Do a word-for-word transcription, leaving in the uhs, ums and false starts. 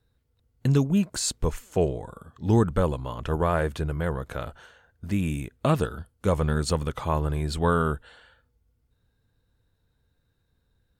In the weeks before Lord Bellomont arrived in America, the other governors of the colonies were